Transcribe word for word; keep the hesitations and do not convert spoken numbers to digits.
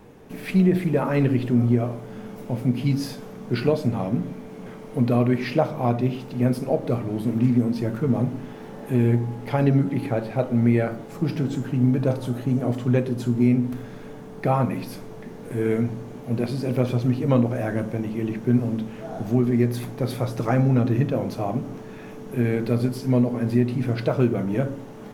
viele, viele Einrichtungen hier auf dem Kiez geschlossen haben und dadurch schlagartig die ganzen Obdachlosen, um die wir uns ja kümmern, äh, keine Möglichkeit hatten mehr, Frühstück zu kriegen, Mittag zu kriegen, auf Toilette zu gehen, gar nichts. Äh, und das ist etwas, was mich immer noch ärgert, wenn ich ehrlich bin. Und obwohl wir jetzt das fast drei Monate hinter uns haben, äh, da sitzt immer noch ein sehr tiefer Stachel bei mir.